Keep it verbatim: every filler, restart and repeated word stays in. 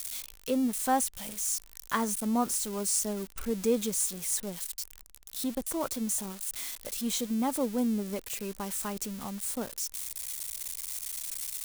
In the first place, as the monster was so prodigiously swift, he bethought himself that he should never win the victory by fighting on foot.